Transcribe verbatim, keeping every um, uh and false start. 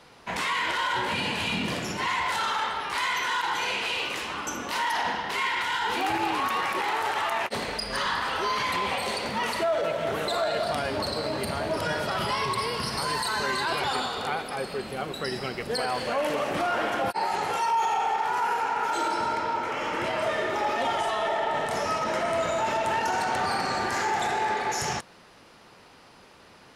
I'm afraid he's going to get fouled by two.